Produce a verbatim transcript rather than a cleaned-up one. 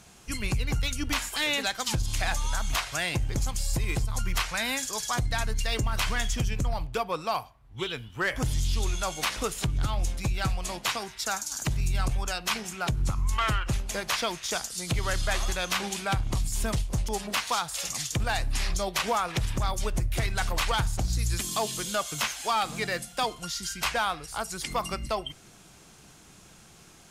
You mean anything you be saying? Like I'm just capping, I be playing. Bitch, I'm serious, I don't be playing. So if I die today, my grandchildren know I'm double law. Real and rare. Pussy shooting over pussy. I don't D-amo no chocha. I D-amo that moolah. I murder that chocha. Then get right back to that moolah. I'm simple, to a Mufasa. I'm black, no guala. Wild with the K like a rasta. She just open up and swallow. Get that throat when she see dollars. I just fuck her throat.